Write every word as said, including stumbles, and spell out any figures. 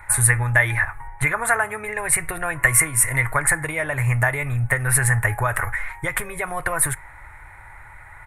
su segunda hija. Llegamos al año mil novecientos noventa y seis, en el cual saldría la legendaria Nintendo sesenta y cuatro, y aquí Miyamoto a sus